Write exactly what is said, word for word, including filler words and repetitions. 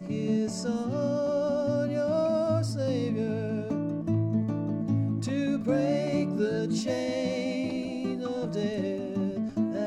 Kiss on your Savior to break the chain of death.